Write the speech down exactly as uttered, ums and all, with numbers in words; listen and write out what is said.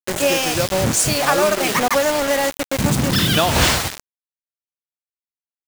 Que, sí, al orden. No puedo volver a decir. No.